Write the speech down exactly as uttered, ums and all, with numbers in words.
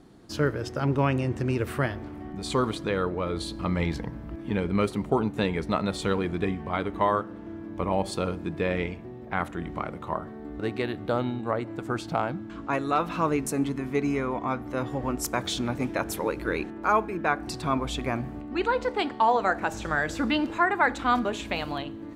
serviced. I'm going in to meet a friend. The service there was amazing. You know, the most important thing is not necessarily the day you buy the car, but also the day after you buy the car. They get it done right the first time. I love how they'd send you the video of the whole inspection. I think that's really great. I'll be back to Tom Busch again. We'd like to thank all of our customers for being part of our Tom Busch family.